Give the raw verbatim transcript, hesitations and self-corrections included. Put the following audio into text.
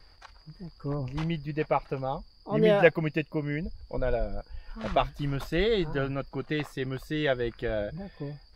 D'accord. Limite du département, on limite à... de la communauté de communes. On a la, ah. la partie Messé et de notre côté c'est Messé avec euh,